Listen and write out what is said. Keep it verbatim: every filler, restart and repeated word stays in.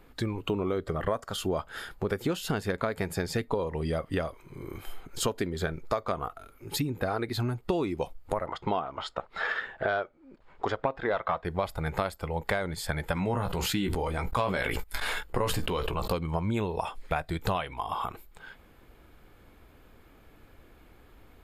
tunnu löytävän ratkaisua, mutta että jossain siellä kaiken sen sekoilun ja, ja sotimisen takana siintää ainakin semmoinen toivo paremmasta maailmasta. Ää, kun se patriarkaatin vastainen taistelu on käynnissä, niin tämän murhatun siivoojan kaveri, prostituoituna toimiva Milla, päätyy Taimaahan.